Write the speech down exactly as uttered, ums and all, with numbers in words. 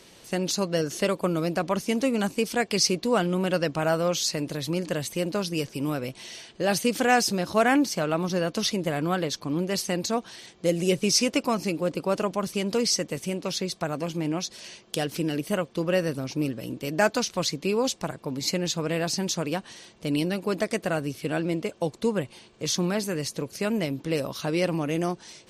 Censo del cero coma noventa por ciento y una cifra que sitúa el número de parados en tres mil trescientos diecinueve. Las cifras mejoran si hablamos de datos interanuales, con un descenso del diecisiete coma cincuenta y cuatro por ciento y setecientos seis parados menos que al finalizar octubre de dos mil veinte. Datos positivos para Comisiones Obreras en Soria, teniendo en cuenta que tradicionalmente octubre es un mes de destrucción de empleo. Javier Moreno,